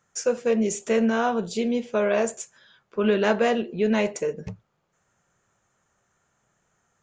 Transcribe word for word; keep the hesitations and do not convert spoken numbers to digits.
Saxophoniste ténor Jimmy Forrest pour le label United.